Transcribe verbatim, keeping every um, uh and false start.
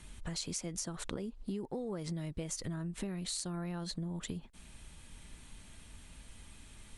But she said softly, "You always know best, and I'm very sorry I was naughty."